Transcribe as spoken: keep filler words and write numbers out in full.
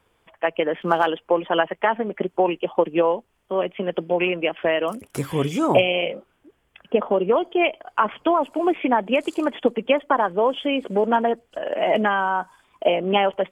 και σε μεγάλες πόλεις, αλλά σε κάθε μικρή πόλη και χωριό. Το έτσι είναι το πολύ ενδιαφέρον. Και χωριό. Ε, και χωριό και αυτό ας πούμε συναντιέται και με τις τοπικές παραδόσεις. Μπορεί να είναι ένα, μια